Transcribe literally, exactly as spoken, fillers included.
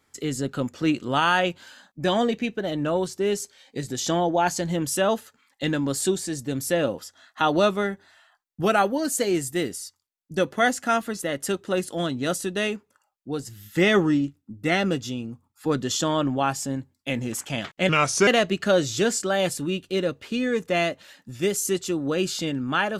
is a complete lie. The only people that knows this is Deshaun Watson himself and the masseuses themselves. However, what I will say is this. The press conference that took place on yesterday was very damaging for Deshaun Watson and his camp. And I say that because just last week, it appeared that this situation might have